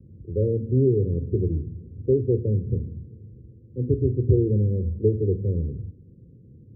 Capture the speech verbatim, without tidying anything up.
volunteer in activities, social functions, and participate in our local economy.